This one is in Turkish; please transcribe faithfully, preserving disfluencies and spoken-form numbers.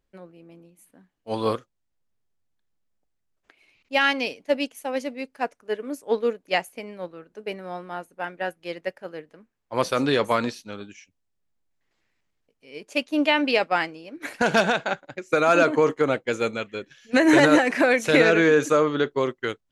olayım en iyisi. Olur. Yani tabii ki savaşa büyük katkılarımız olur. Ya senin olurdu, benim olmazdı. Ben biraz geride kalırdım Ama sen de açıkçası. yabanisin, öyle düşün. Ee, çekingen bir yabaniyim. Sen hala korkuyorsun Hakkazenlerden. Ben Sena hala korkuyorum. senaryo hesabı bile korkuyorsun.